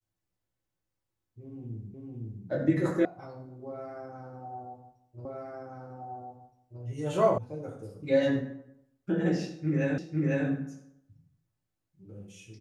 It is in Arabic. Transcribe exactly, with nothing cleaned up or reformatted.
اديك اختيار. هو هو هي جار محتاجة اختيار. جامد. ماشي جامد جامد. ماشي.